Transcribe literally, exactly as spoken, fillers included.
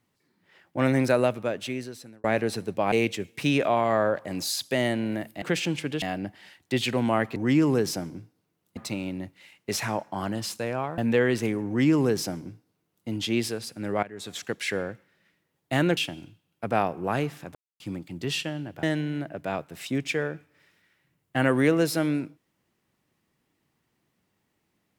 One of the things I love about Jesus and the writers of the Bible, age of P R and spin and Christian tradition and digital marketing, realism is how honest they are. And there is a realism in Jesus and the writers of Scripture and the Christian about life, about human condition, about sin, about the future, and a realism